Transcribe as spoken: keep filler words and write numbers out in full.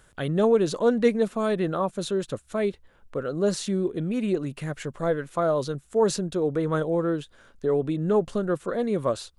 I know it is undignified in officers to fight, but unless you immediately capture Private Files and force him to obey my orders, there will be no plunder for any of us.